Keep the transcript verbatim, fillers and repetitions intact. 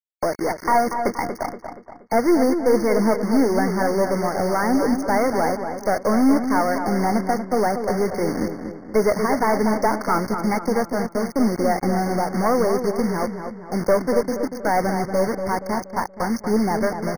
Your highest potential. Every week we're here to help you learn how to live a more aligned, inspired life, start owning your power, and manifest the life of your dreams. Visit high vibiness dot com to connect with us on social media and learn about more ways we can help. And don't forget to subscribe on your favorite podcast platform so you never miss